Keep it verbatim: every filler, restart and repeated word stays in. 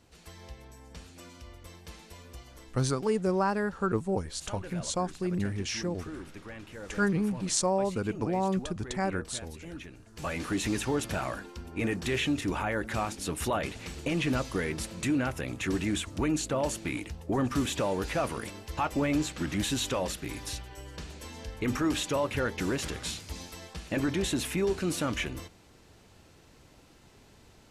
Presently the latter heard a voice talking softly near his shoulder. Turning, he saw that it belonged to the tattered soldier. By increasing its horsepower, in addition to higher costs of flight, engine upgrades do nothing to reduce wing stall speed or improve stall recovery. Hot Wings reduces stall speeds, improves stall characteristics, and reduces fuel consumption